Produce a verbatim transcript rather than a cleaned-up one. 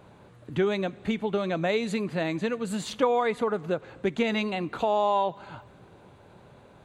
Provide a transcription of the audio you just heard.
doing people doing amazing things. And it was a story, sort of the beginning and call